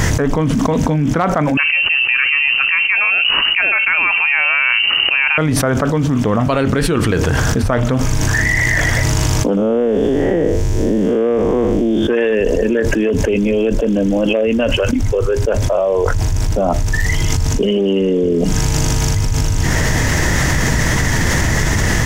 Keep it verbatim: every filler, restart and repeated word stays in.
eh, con, con, contratan una realizar esta consultora para el precio del flete. Exacto. Bueno, eh, el estudio técnico que tenemos en la Dinatrani fue rechazado. O sea, eh,